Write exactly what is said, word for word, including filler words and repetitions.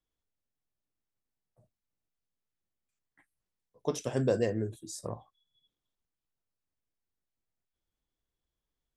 ما كنتش بحب اداء ممفيس الصراحه.